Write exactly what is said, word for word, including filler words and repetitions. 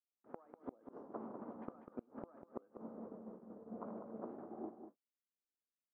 Priceless.